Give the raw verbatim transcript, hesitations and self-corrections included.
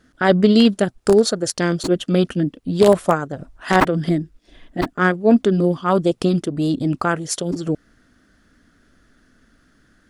I believe that those are the stamps which Maitland, your father, had on him, and I want to know how they came to be in Carrie Stone's room.